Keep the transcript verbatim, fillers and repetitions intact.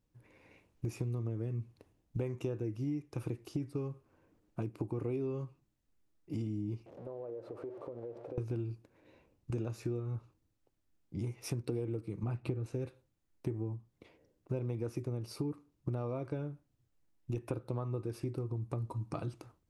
diciéndome, ven, ven, quédate aquí, está fresquito, hay poco ruido y no vaya a sufrir con el estrés del, de la ciudad. Y siento que es lo que más quiero hacer, tipo, darme casita en el sur, una vaca y estar tomando tecito con pan con palta.